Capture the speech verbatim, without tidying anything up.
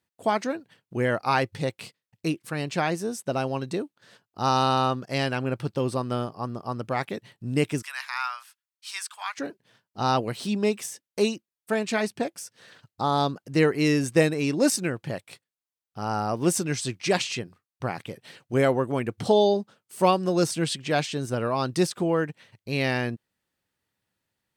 quadrant where I pick eight franchises that I want to do. Um, and I'm going to put those on the, on the, on the bracket. Nick is going to have his quadrant, uh, where he makes eight franchise picks. Um, there is then a listener pick, uh, listener suggestion bracket where we're going to pull from the listener suggestions that are on Discord and